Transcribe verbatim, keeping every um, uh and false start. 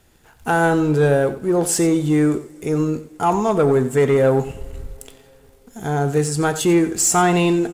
and uh, we'll see you in another video. Uh, this is Matthew signing.